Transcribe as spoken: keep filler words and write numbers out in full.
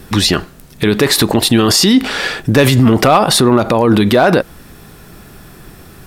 Bouzien. Et le texte continue ainsi. David monta, selon la parole de Gad.